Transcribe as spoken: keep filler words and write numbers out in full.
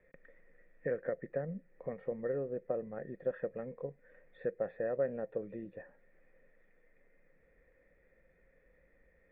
El capitán, con sombrero de palma y traje blanco, se paseaba en la toldilla.